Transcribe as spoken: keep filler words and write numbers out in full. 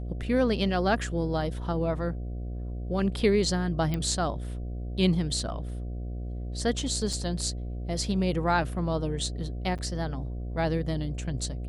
A purely intellectual life, however, one carries on by himself, in himself. Such assistance as he may derive from others is accidental rather than intrinsic.